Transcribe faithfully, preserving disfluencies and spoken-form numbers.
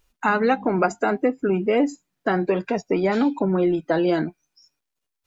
Habla con bastante fluidez tanto el castellano como el italiano.